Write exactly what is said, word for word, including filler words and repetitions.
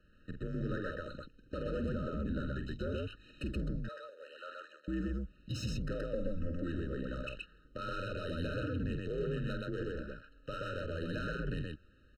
Pongo la cama para bailar en la nariz de todos, que con cada bailar yo puedo, y si cada no puede bailar, para bailar me ponen la cuerda, para bailar en el